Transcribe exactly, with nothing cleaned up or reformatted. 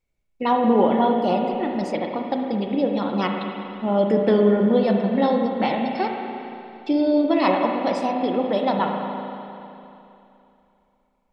Lau đũa lau chén tức là mình sẽ phải quan tâm từ những cái điều nhỏ nhặt, rồi từ từ rồi mưa dầm thấm lâu thì bé nó mới khác. Chứ với lại là ông cũng phải xem từ lúc đấy là bảo